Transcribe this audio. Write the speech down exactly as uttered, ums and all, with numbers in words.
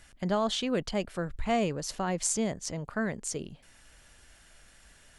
and all she would take for pay was five cents in currency.